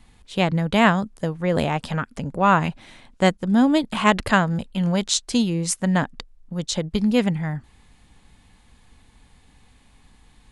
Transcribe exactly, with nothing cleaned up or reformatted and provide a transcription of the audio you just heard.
She had no doubt, though really I cannot think why, that the moment had come in which to use the nut which had been given her.